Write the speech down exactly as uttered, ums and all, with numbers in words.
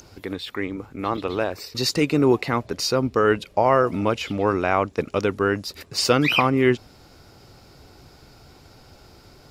Gonna scream nonetheless. Just take into account that some birds are much more loud than other birds. Sun conures